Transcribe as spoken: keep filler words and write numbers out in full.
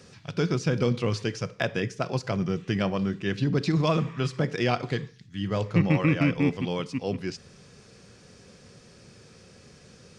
I thought you would say don't throw sticks at ethics. That was kind of the thing I wanted to give you. But you want to respect A I. Okay, we welcome our A I overlords, obviously.